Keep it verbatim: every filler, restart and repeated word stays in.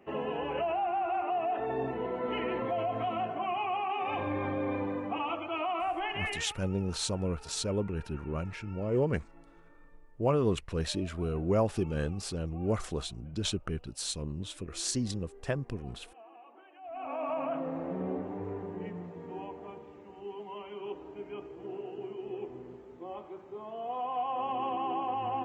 After spending the summer at a celebrated ranch in Wyoming, one of those places where wealthy men send worthless and dissipated sons for a season of temperance.